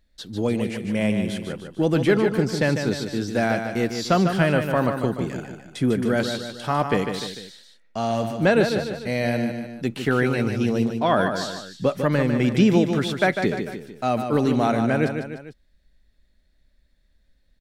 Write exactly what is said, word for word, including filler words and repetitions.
Voynich manuscript. Well, the general consensus is that it's some kind of pharmacopoeia to address topics of medicine and the curing and healing arts, but from a medieval perspective of early modern medicine.